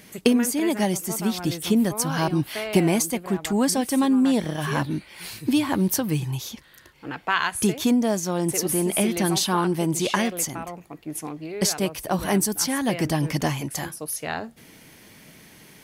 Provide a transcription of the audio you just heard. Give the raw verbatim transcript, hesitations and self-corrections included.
Im Senegal ist es wichtig, Kinder zu haben. Gemäß der Kultur sollte man mehrere haben. Wir haben zu wenig. Die Kinder sollen zu den Eltern schauen, wenn sie alt sind. Es steckt auch ein sozialer Gedanke dahinter.